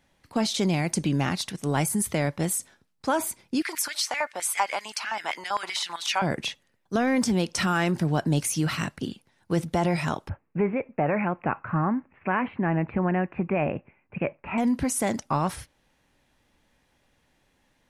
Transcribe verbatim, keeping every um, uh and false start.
questionnaire to be matched with a licensed therapist. Plus, you can switch therapists at any time at no additional charge. Learn to make time for what makes you happy with BetterHelp. Visit betterhelp.com slash 90210 today to get ten percent off.